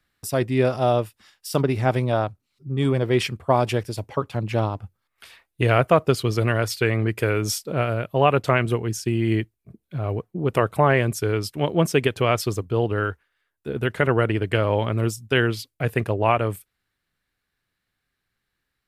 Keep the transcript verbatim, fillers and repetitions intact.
This idea of somebody having a new innovation project as a part-time job. Yeah, I thought this was interesting because uh, a lot of times what we see uh, w- with our clients is w- once they get to us as a builder, th- they're kind of ready to go. And there's, there's I think, a lot of